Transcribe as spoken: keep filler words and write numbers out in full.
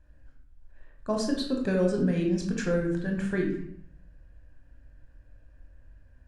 Gossips with girls at maidens betrothed and free.